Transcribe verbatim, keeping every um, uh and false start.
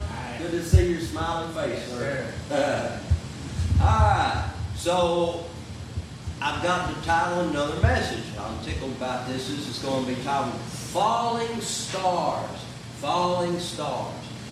Good to see your smiling face, sir. Uh, all right. So I've got to title another message. I'm tickled about this. This is going to be titled Falling Stars. Falling Stars.